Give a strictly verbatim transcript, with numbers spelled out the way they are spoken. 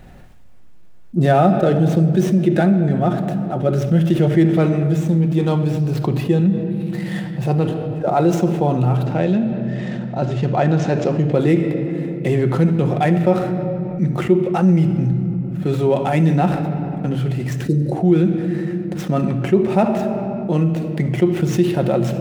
Ja, da habe ich mir so ein bisschen Gedanken gemacht, aber das möchte ich auf jeden Fall ein bisschen mit dir noch ein bisschen diskutieren. Es hat natürlich alles so Vor- und Nachteile. Also ich habe einerseits auch überlegt, ey, wir könnten doch einfach einen Club anmieten für so eine Nacht. Und natürlich extrem cool, dass man einen Club hat und den Club für sich hat als